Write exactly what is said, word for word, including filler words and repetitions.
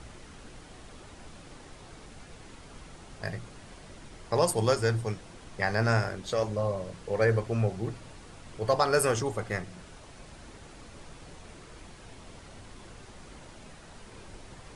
يعني خلاص والله زي الفل. يعني انا ان شاء الله قريب اكون موجود، وطبعا لازم اشوفك يعني.